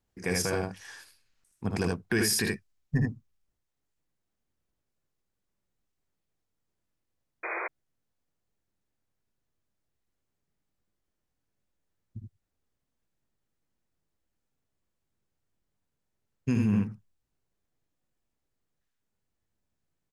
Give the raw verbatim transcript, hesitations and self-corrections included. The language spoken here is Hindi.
कैसा मतलब ट्विस्ट है। हम्म।